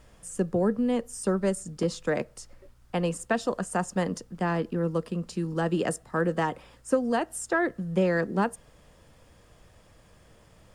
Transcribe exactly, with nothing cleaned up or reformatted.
subordinate service district and a special assessment that you're looking to levy as part of that. So let's start there. Let's